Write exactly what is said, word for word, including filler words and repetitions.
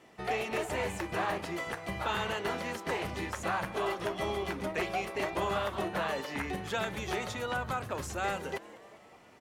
Tem necessidade para não desperdiçar. Todo mundo tem que ter boa vontade. Já vi gente lavar calçada